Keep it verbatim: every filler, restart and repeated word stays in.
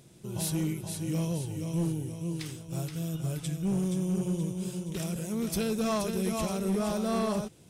سیاه انا مجنون در امتداد کربلا